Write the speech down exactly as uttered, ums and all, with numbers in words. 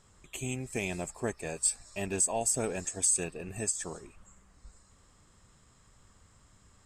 a keen fan of cricket and is also interested in history.